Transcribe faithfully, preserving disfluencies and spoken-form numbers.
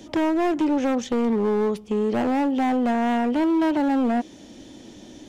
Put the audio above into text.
Todos els dijous el bus, tira la la la la la la la la.